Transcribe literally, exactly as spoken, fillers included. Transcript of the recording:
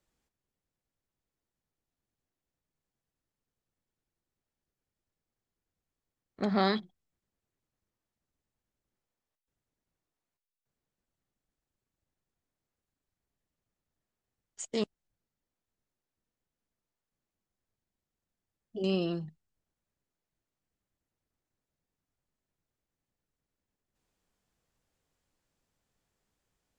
Aham. Sim, sim.